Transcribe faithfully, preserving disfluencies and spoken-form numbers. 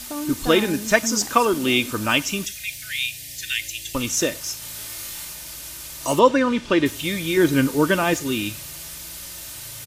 who played in the Texas Colored League from nineteen twenty-three to nineteen twenty-six. Although they only played a few years in an organized league,